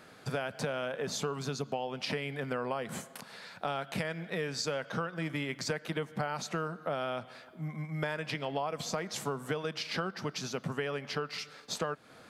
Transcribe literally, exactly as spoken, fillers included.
that uh, it serves as a ball and chain in their life. Uh, Ken is uh, currently the executive pastor uh, managing a lot of sites for Village Church, which is a prevailing church start